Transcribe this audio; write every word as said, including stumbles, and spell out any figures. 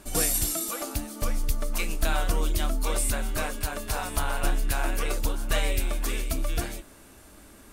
we kinkarunya kosa kata